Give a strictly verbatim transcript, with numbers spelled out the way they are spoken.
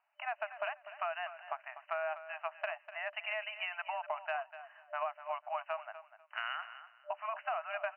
Jag kan nästan berätta för den faktiskt, för att det är så stress. Jag tycker det ligger under ballpark där med varför folk går i sömnen. Och för vuxna då är det bäst